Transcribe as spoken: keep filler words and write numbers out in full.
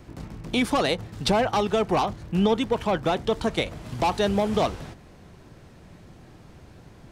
ইফালে ঝাৰ আলগাৰ পৰা নদী পথৰ দায়িত্বত থাকে বাটেন মণ্ডল।